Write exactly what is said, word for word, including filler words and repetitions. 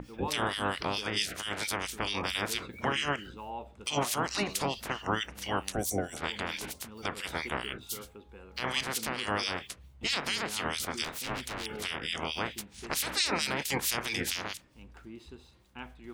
The water covertly take the route for prisoners like us, the prison guards. And we just don't know that, yeah, these are sources of very evil, like, especially in the nineteen seventies. Increases after you